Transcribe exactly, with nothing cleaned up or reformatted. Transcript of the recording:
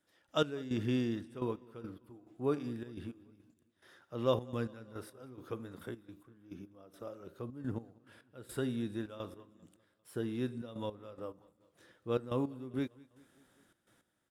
عليه توكلت وإليه أنيب. اللهم إنا نسألك من خير كله ما سألك منه السيد الأعظم سيدنا مولانا ونعوذ بك